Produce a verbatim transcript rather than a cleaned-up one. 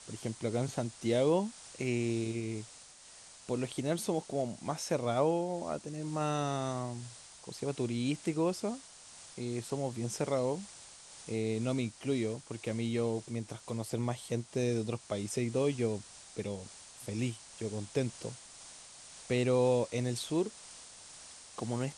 Por ejemplo, acá en Santiago, eh, por lo general somos como más cerrados a tener más, ¿cómo se llama? Turistas y cosas. Eh, somos bien cerrados. Eh, no me incluyo, porque a mí yo, mientras conocer más gente de otros países y todo, yo, pero feliz, yo contento. Pero en el sur, como no es